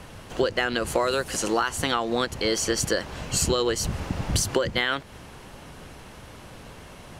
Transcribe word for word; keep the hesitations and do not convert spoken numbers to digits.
split down no farther, because the last thing I want is this to slowly split down.